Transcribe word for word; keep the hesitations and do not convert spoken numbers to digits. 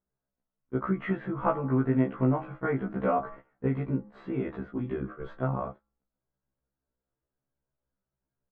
The creatures who huddled within it were not afraid of the dark. They didn't see it as we do, for a start.